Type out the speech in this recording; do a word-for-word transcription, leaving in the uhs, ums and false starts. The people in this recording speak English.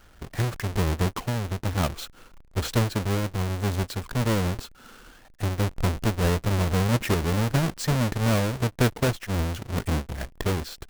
Comfortable, they called at the house, ostensibly upon visits of condolence, and they pumped away at the mother and the children without seeming to know that their questionings were in bad taste.